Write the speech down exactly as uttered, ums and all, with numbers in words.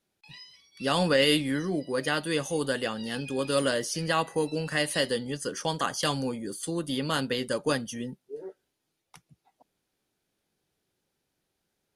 杨维于入国家队后的两年夺得了新加坡公开赛的女子双打项目与苏迪曼杯的冠军。